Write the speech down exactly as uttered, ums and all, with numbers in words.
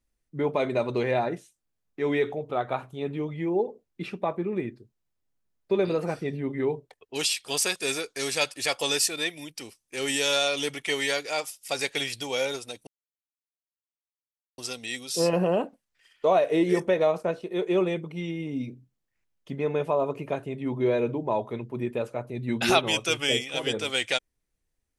Meu pai me dava dois reais. Eu ia comprar cartinha de Yu-Gi-Oh! E chupar pirulito. Tu lembra das cartinhas de Yu-Gi-Oh? Oxe, com certeza. Eu já, já colecionei muito. Eu ia. Lembro que eu ia ah, fazer aqueles duelos, né, com os amigos. Aham. Olha, e eu E- pegava as cartinhas. Eu, eu lembro que, que minha mãe falava que cartinha de Yu-Gi-Oh! Era do mal, que eu não podia ter as cartinhas de Yu-Gi-Oh! A Não, minha eu tinha que ficar também, a minha escondendo. também.